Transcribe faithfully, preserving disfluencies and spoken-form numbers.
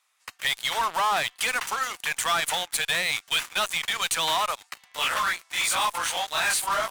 Pick your ride, get approved, and drive home today with nothing due until autumn. But hurry, these offers won't last forever.